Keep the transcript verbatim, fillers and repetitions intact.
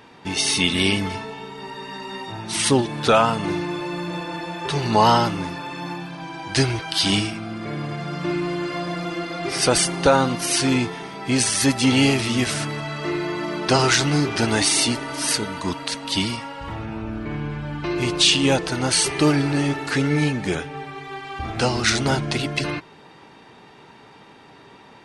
И сирени, султаны, туманы, дымки. Со станции из-за деревьев должны доноситься гудки. И чья-то настольная книга должна трепетать.